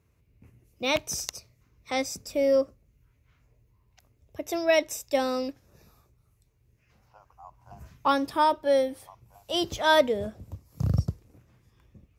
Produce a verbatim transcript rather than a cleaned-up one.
Next has to put some redstone on top of each other.